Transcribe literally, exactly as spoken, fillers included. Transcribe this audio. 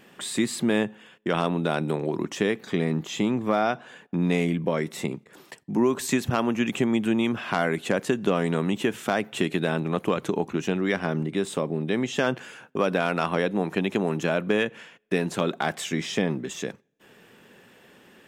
پاراکسیسم یا همون دندون قروچه، کلنچینگ و نیل بایتینگ. بروکسیسم همون جوری که میدونیم حرکت داینامیک فکه که دندونا تو حالت اوکلوژن روی همدیگه سابونده میشن و در نهایت ممکنه که منجر به دنتال اتریشن بشه.